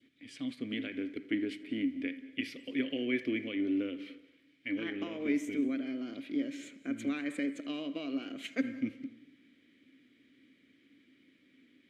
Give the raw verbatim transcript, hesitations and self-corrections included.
It sounds to me like the, the previous theme, that it's, you're always doing what you love. And what I you always love do what I love, yes. That's mm-hmm. why I say it's all about love.